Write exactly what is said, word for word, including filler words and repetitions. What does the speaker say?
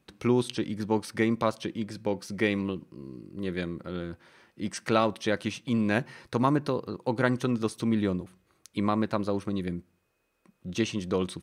Plus, czy Xbox Game Pass, czy Xbox Game, nie wiem, xCloud, czy jakieś inne, to mamy to ograniczone do stu milionów i mamy tam załóżmy, nie wiem, dziesięć dolców